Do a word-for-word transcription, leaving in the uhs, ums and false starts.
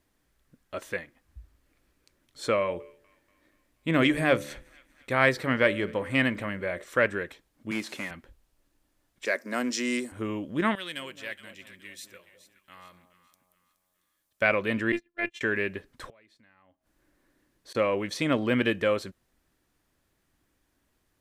a thing. So, you know, you have guys coming back. You have Bohannon coming back, Frederick, Wieskamp, Jack Nungy, who we don't really know what Jack Nungy can do still. Um, battled injuries, redshirted twice now. So we've seen a limited dose of